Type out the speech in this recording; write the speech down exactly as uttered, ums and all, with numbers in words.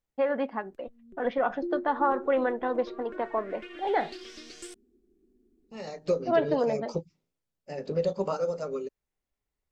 Healthy থাকবে, মানুষের অসুস্থতা হওয়ার পরিমাণটাও বেশ খানিকটা কমবে, তাই না? হ্যাঁ, একদমই। তোমার তুমি কি মনে আহ, হয়? খুব হ্যাঁ, তুমি এটা খুব ভালো কথা বললে।